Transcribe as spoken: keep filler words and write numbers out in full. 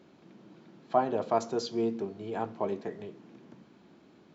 Find The fastest Way to Ngee Ann Polytechnic